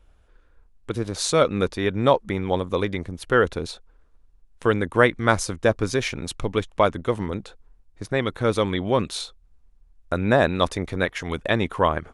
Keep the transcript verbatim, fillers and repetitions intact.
But it is certain that he had not been one of the leading conspirators, for in the great mass of depositions published by the government, his name occurs only once, and then not in connection with any crime.